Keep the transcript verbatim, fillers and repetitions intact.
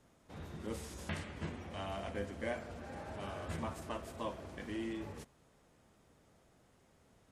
Terus uh, ada juga uh, smart start stop. Jadi